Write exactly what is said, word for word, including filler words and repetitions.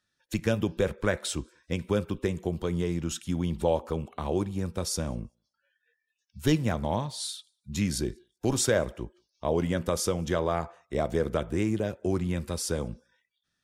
ficando perplexo enquanto tem companheiros que o invocam à orientação. Venha a nós, dize, por certo, a orientação de Alá é a verdadeira orientação,